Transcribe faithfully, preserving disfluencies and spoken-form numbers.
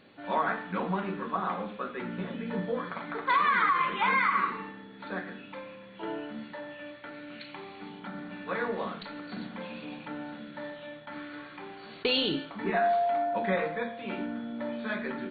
All right, no money for vowels, but they can be important. Yeah! Second. Player one. B. Yes. Okay, fifteen seconds.